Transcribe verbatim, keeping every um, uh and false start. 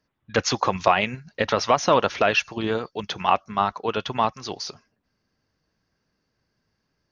Dazu kommen Wein, etwas Wasser oder Fleischbrühe und Tomatenmark oder Tomatensoße.